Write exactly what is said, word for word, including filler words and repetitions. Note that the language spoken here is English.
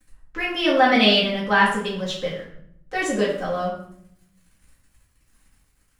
Bring me a lemonade and a glass of English bitter. There's a good fellow.